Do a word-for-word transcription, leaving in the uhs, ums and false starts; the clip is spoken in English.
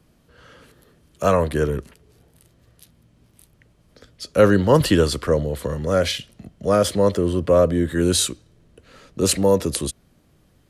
I don't get it. So every month he does a promo for him. Last last month it was with Bob Uecker. This this month it's with